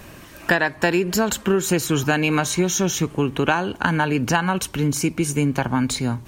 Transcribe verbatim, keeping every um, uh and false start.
Caracteritza els processos d'animació sociocultural analitzant els principis d'intervenció.